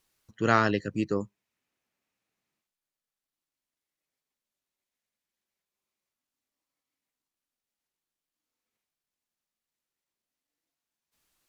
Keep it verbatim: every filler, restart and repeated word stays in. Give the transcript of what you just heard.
naturale, capito?